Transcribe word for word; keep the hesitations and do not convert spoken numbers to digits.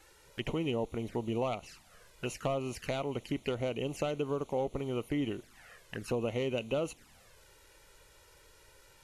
between the openings will be less. This causes cattle to keep their head inside the vertical opening of the feeder, and so the hay that does